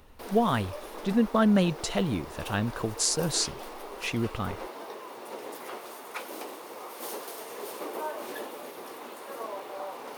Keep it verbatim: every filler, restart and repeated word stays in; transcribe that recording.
"Why, didn't my maid tell you that I am called Circe?" she replied.